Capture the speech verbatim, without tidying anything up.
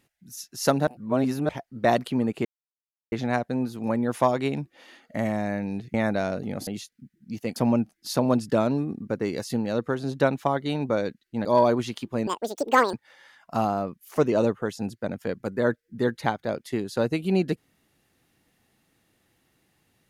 sometimes when bad communication happens when you're fogging, and and uh, you know, so you, you think someone someone's done, but they assume the other person's done fogging. But you know, oh, I wish you keep playing that. We should keep going. Uh, for the other person's benefit, but they're they're tapped out too. So I think you need to